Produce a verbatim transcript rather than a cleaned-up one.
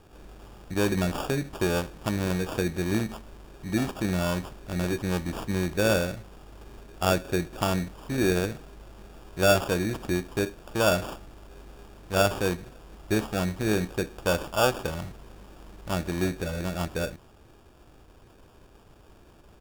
go to my shape tip, I'm going to say delete boosting node, and I just need to be smooth there. I take time here, last I used to, click plus, last I this one here and click plus also. I'll delete that, I don't want that.